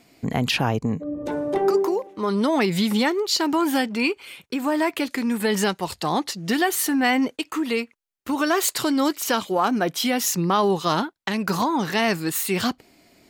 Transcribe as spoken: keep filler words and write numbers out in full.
entscheiden. Coucou, mon nom est Viviane Chambon-Zadeh et voilà quelques nouvelles importantes de la semaine écoulée. Pour l'astronaute sarrois Mathias Maura, un grand rêve s'est rappelé.